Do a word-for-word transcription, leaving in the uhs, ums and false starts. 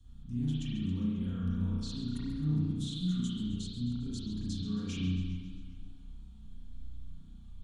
The attitude of Lady Arabella seemed to compel with trustfulness and personal consideration.